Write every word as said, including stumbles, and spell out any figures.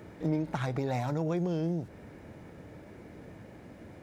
มิงตายไปแล้วนะเว้ยมึง